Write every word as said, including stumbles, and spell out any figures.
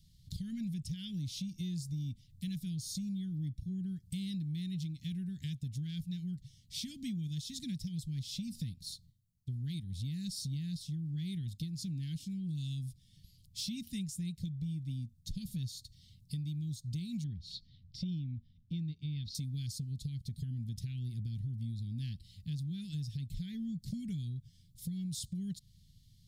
Carmen Vitale, she is the N F L senior reporter and managing editor at the Draft Network. She'll be with us. She's going to tell us why she thinks the Raiders, yes, yes, your Raiders, getting some national love. She thinks they could be the toughest and the most dangerous team in the A F C West. So we'll talk to Carmen Vitale about her views on that, as well as Hikaru Kudo from Sports